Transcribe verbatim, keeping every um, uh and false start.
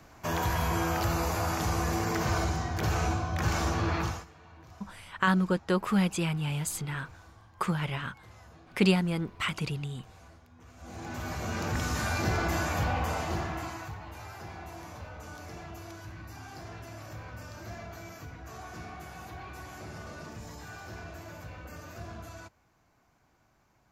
아무것도 구하지 아니하였으나 구하라 그리하면 받으리니